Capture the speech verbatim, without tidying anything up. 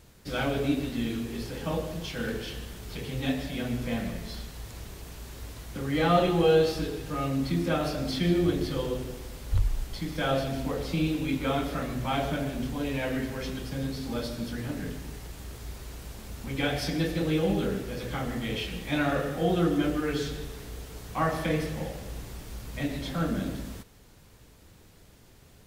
that I would need to do is to help the church to connect to young families. The reality was that from two thousand two until two thousand fourteen, we'd gone from five hundred twenty in average worship attendance to less than three hundred. We got significantly older as a congregation, and our older members are faithful and determined